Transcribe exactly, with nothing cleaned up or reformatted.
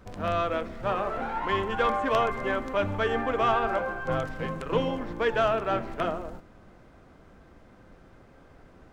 Хороша, мы идем сегодня по твоим бульварам, нашей дружбой дорожа.